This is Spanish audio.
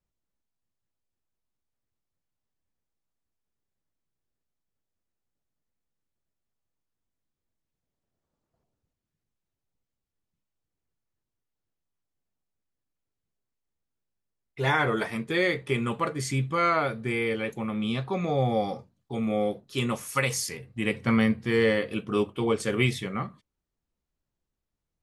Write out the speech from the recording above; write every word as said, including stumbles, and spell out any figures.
Claro, la gente que no participa de la economía como, como quien ofrece directamente el producto o el servicio, ¿no?